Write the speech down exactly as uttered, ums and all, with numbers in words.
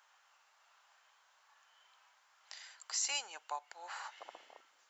ксения попов